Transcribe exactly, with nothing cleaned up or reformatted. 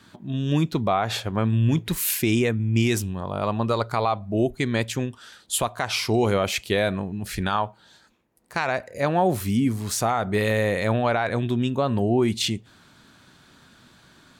muito baixa, mas muito feia mesmo. Ela, ela manda ela calar a boca e mete um sua cachorra, eu acho que é, no, no final. Cara, é um ao vivo, sabe? É, é um horário, é um domingo à noite.